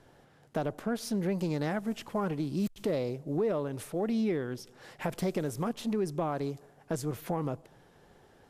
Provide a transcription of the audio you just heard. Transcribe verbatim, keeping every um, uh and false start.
that a person drinking an average quantity each day will, in forty years, have taken as much into his body as would form a